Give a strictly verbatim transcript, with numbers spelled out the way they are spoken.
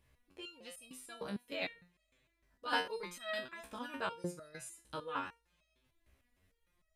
thing just seems so unfair. But over time, I thought about this verse a lot.